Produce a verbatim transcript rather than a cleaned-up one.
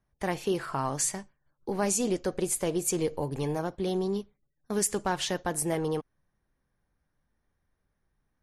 Трофей хаоса увозили то представители огненного племени, выступавшие под знаменем